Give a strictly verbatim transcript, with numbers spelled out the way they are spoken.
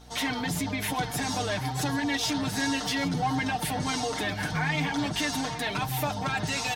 Missy before Timberland. Serena, she was in the gym warming up for Wimbledon. I ain't have no kids with them. I fuck Rod Digger.